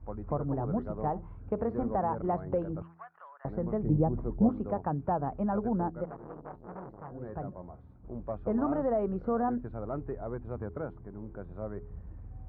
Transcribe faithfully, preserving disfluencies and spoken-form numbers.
fórmula musical que presentará las veinticuatro horas del día, música cantada en alguna de las lenguas del Estado español. El nombre de la emisora... A veces adelante, a veces hacia atrás, que nunca se sabe